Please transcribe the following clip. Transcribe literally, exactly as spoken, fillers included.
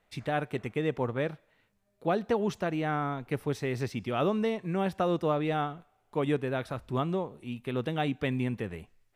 visitar, que te quede por ver, ¿cuál te gustaría que fuese ese sitio? ¿A dónde no ha estado todavía Coyote Dax actuando y que lo tenga ahí pendiente de?